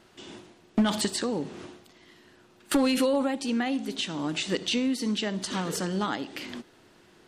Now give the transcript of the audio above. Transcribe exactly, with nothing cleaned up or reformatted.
Not at all. For we've already made the charge that Jews and Gentiles alike